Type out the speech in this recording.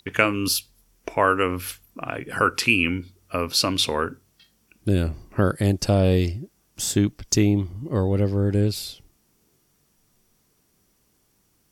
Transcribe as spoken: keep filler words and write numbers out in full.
becomes part of uh, her team of some sort. Yeah, her anti-soup team or whatever it is.